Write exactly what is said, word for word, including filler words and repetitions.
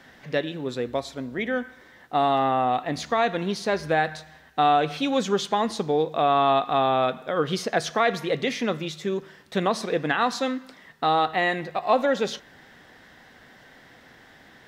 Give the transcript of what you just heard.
Dari, who was a Basran reader uh, and scribe, and he says that uh, he was responsible, uh, uh, or he ascribes the addition of these two to Nasr ibn Asim, uh, and others ascribe